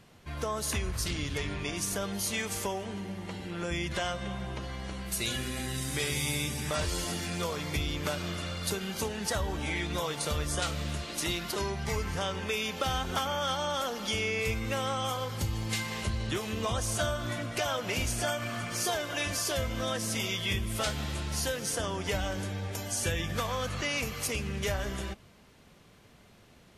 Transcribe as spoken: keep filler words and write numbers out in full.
多少次令你深宵風淚等，情未泯，愛未泯，春風秋雨愛再生，前途伴行未把夜暗，用我心交你身，相戀相愛是緣分，雙手一繫我的情人。